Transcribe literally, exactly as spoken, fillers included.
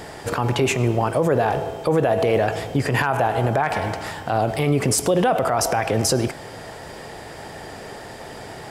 computation you want over that, over that data, you can have that in a backend. Um, and you can split it up across backends so that you